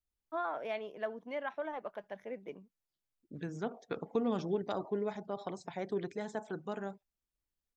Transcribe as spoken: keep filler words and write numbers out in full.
اه يعني لو اتنين راحوا لها يبقى كتر خير الدنيا. بالظبط، بقى كله مشغول بقى، وكل واحد بقى خلاص في حياته، واللي تلاقيها سافرت بره.